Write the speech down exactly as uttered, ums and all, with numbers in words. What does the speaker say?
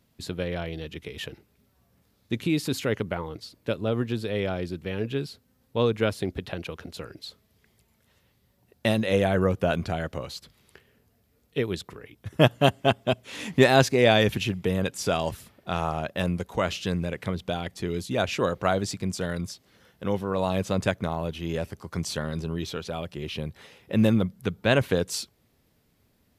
use of A I in education. The key is to strike a balance that leverages A I's advantages while addressing potential concerns. And A I wrote that entire post. It was great. You ask A I if it should ban itself, uh, and the question that it comes back to is, yeah, sure, privacy concerns, and over-reliance on technology, ethical concerns, and resource allocation. And then the, the benefits